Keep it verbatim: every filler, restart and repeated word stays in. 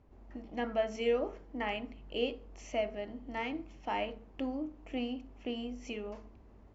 Number Zero nine eight seven nine five two three three Zero.